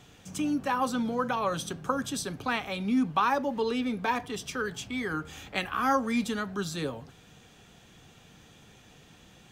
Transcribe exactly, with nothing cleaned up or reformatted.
fifteen thousand more dollars to purchase and plant a new Bible-believing Baptist church here in our region of Brazil.